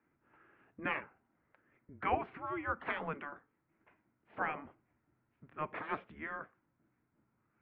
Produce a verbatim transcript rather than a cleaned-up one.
Now, go through your calendar from the past year